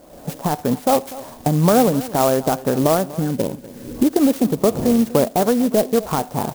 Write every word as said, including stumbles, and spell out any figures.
with Catherine Schultz and Merlin scholar Doctor Laura Campbell. You can listen to Book Dreams wherever you get your podcasts.